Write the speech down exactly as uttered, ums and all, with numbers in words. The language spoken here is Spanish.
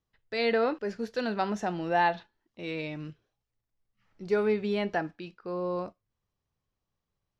Pero pues justo nos vamos a mudar. Em, yo viví en Tampico